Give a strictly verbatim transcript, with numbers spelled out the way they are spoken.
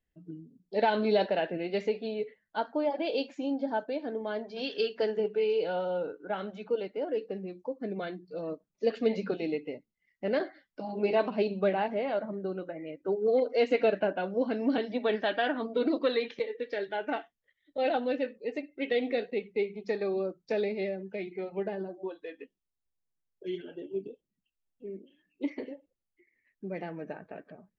हम्म, रामलीला कराते थे, जैसे कि आपको याद है एक सीन जहाँ पे हनुमान जी एक कंधे पे अ, राम जी को लेते हैं और एक कंधे को हनुमान अ, लक्ष्मण जी को ले लेते हैं, है ना। तो मेरा भाई बड़ा है और हम दोनों बहनें हैं, तो वो ऐसे करता था, वो हनुमान जी बनता था और हम दोनों को लेके ऐसे चलता था। और हम ऐसे ऐसे प्रिटेंड करते थे कि चलो वो चले हैं हम कहीं पे, और वो डायलॉग बोलते थे। तो याद है मुझे। हम्म। बड़ा मजा आता था।